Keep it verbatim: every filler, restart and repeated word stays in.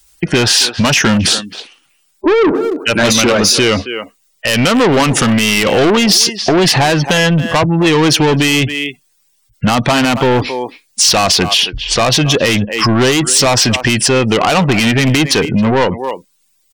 Like this, mushrooms. Woo! Definitely nice my number two. And number one for me, always, always has been, probably always will be, not pineapple, sausage. Sausage, a great sausage pizza. There, I don't think anything beats it in the world.